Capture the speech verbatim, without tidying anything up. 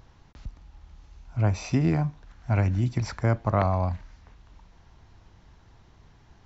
россия родительское право